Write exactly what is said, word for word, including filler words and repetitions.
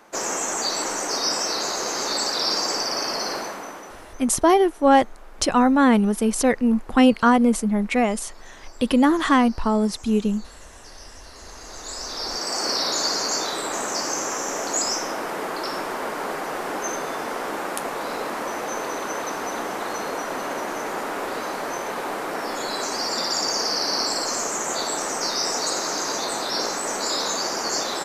In spite of what, to our mind, was a certain quaint oddness in her dress, it could not hide Paula's beauty.